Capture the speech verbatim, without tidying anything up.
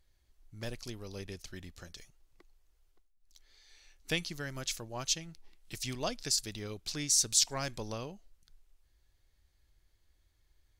medically related three D printing. Thank you very much for watching. If you like this video, please subscribe below.